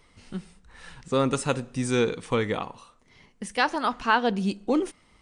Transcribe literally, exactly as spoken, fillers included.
So, und das hatte diese Folge auch. Es gab dann auch Paare, die unfassbar